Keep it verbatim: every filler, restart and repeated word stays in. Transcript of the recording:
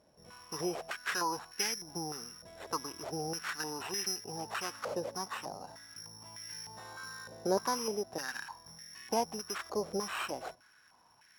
Есть целых пять дней, чтобы изменить свою жизнь и начать все сначала. Наталья Литера. Пять лепестков на счастье.